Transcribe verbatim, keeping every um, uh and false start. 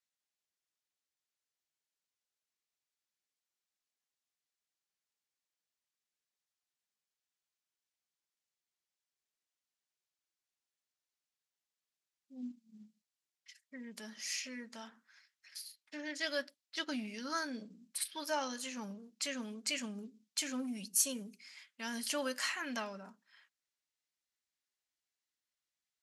嗯，是的，是的，就是这个这个舆论塑造的这种这种这种这种语境，然后周围看到的。